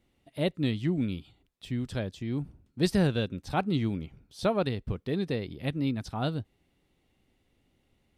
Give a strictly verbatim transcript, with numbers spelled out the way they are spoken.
attende juni tyve treogtyve. Hvis det havde været den trettende juni, så var det på denne dag i atten enogtredive,